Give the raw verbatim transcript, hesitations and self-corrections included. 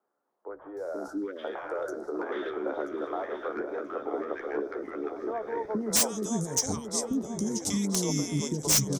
Bom dia. O que que